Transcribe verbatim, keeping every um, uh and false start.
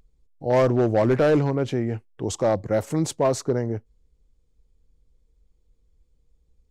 और वो वॉलेटाइल होना चाहिए, तो उसका आप रेफरेंस पास करेंगे।